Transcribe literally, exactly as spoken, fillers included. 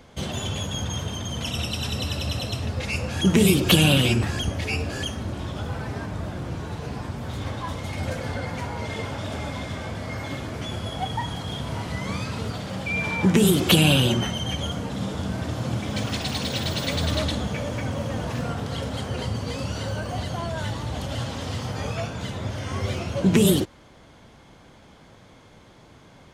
The game. The game. The